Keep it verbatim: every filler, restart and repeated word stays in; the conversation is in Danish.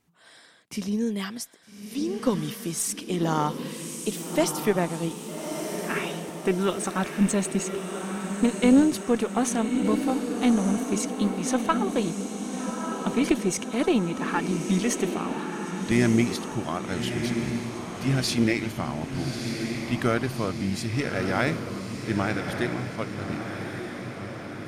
De lignede nærmest vingummifisk eller et festfyrværkeri. Ej, det lyder altså ret fantastisk. Men Ellen spurgte jo også om, hvorfor er nogle fisk egentlig så farverige? Og hvilke fisk er det egentlig, der har de vildeste farver? Det er mest koralrevsfiskene. De har signalfarver på. De gør det for at vise, her er jeg, det er mig, der bestemmer, hold dig ned.